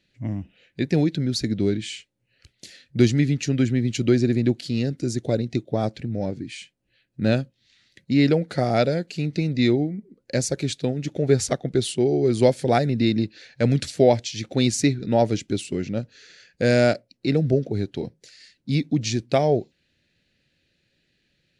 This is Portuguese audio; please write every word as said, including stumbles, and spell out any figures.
Hum. Ele tem oito mil seguidores. Em dois mil e vinte e um, dois mil e vinte e dois, ele vendeu quinhentos e quarenta e quatro imóveis, né? E ele é um cara que entendeu essa questão de conversar com pessoas, o offline dele é muito forte, de conhecer novas pessoas, né? É, ele é um bom corretor. E o digital